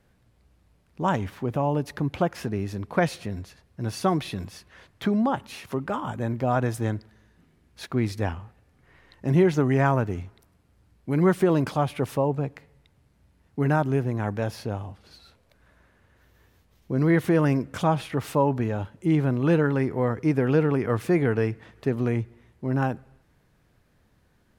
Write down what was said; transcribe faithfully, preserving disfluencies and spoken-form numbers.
Life with all its complexities and questions and assumptions, too much for God, and God is then squeezed out. And here's the reality. When we're feeling claustrophobic, we're not living our best selves. When we're feeling claustrophobia, even literally or either literally or figuratively, we're not